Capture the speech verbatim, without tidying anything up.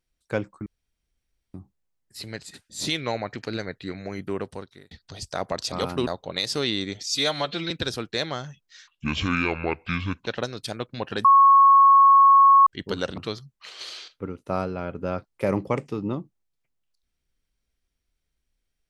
Cálculo. Sí, me- sí, no, Matthew pues le metió muy duro porque pues estaba parcial Ah, frustrado con eso y sí, a Matthew le interesó el tema. Yo ese día Mati se quedó trasnochando como tres y pues le puta, rentó eso. brutal, la verdad. Quedaron cuartos, ¿no?